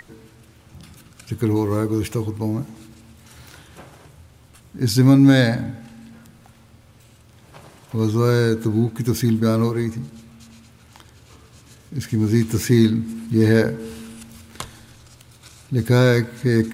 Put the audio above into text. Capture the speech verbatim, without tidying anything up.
जिक्र हो रहा है गुज़िश्ता खुतबों में। इस ज़िमन में ग़ज़वा तबूक की तफ़सील बयान हो रही थी। इसकी मज़ीद तफ़सील ये है, लिखा है कि